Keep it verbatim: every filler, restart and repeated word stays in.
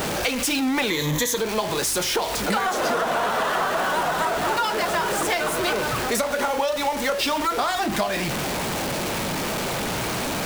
eighteen million dissident novelists are shot. God, God that upsets me. Is that the kind of world you want for your children? I haven't got any